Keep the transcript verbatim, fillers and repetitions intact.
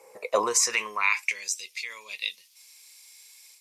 eliciting laughter as they pirouetted.